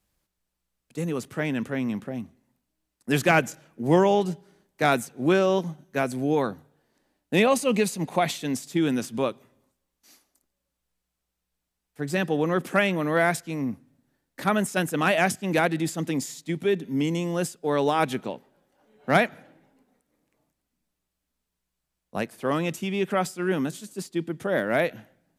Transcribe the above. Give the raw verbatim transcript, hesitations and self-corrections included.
But Daniel was praying and praying and praying. There's God's world, God's will, God's war. And he also gives some questions, too, in this book. For example, when we're praying, when we're asking common sense, am I asking God to do something stupid, meaningless, or illogical? Right? Like throwing a T V across the room. That's just a stupid prayer, right?